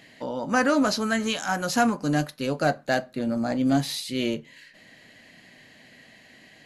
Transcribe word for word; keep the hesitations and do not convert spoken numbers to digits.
まあ、ローマそんなにあの寒くなくてよかったっていうのもありますし、